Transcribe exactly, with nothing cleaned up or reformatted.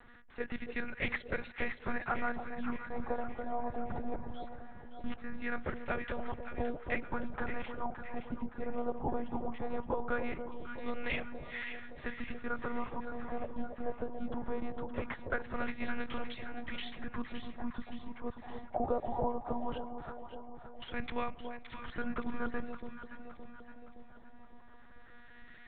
Certificación Express extra анализ лицензиран представител на Equal International, сертифицирано да провежда обучение в България и извън нея. Сертифициран търговско център истината и доверието, експерт в анализирането на психологическите процеси, които се случват, когато хората лъжат. Освен това, в последната година